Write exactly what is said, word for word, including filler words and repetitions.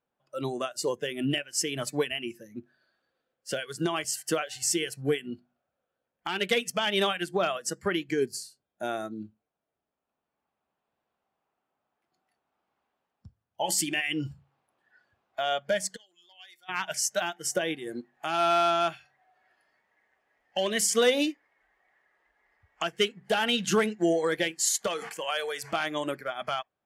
and all that sort of thing, and never seen us win anything. So it was nice to actually see us win. And against Man United as well, it's a pretty good... Um, Osimhen. Uh, best goal live at, a, at the stadium. Uh, honestly, I think Danny Drinkwater against Stoke that I always bang on about. about